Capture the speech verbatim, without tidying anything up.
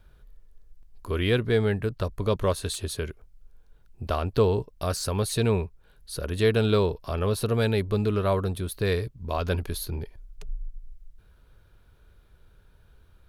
Courier payment తప్పుగా process చేసారు, దాంతో ఆ సమస్యను సరిచేయడంలో అనవసరమైన ఇబ్బందులు రావడం చూస్తే బాధనిపిస్తుంది.